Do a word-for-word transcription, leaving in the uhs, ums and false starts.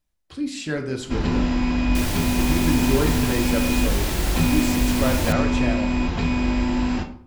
please share this with them. If you've enjoyed today's episode, please subscribe to our channel